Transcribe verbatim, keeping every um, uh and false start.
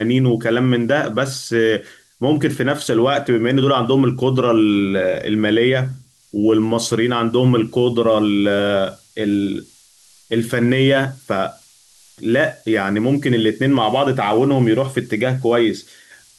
فنانين وكلام من ده، بس ممكن في نفس الوقت بما ان دول عندهم القدرة ال- المالية، والمصريين عندهم القدرة ال- ال- الفنية، فلا يعني ممكن الاتنين مع بعض تعاونهم يروح في اتجاه كويس.